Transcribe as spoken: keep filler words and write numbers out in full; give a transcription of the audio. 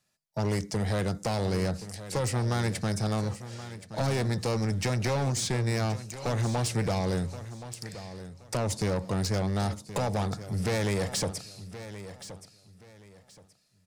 on liittynyt heidän talliin. Ja First Round Management hän on aiemmin toiminut John Jonesin ja Jorge Masvidalin taustajoukkoon, niin siellä on nämä Kavan veljekset.